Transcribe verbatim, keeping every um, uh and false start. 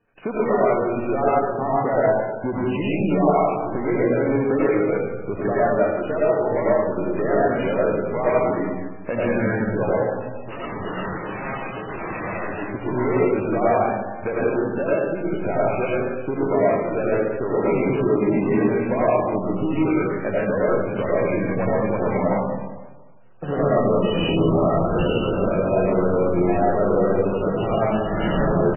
Supervisors decided to contract with the G E I to get an administration to gather several parts of the damage of the property and generate results. It's really designed that it was best to the township supervisors that it to release to the immediate problem of the future and then their construction in twenty twenty-one.